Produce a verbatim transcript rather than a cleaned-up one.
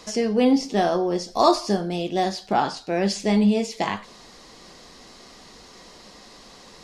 Sir Winslow was also made less prosperous than his factory.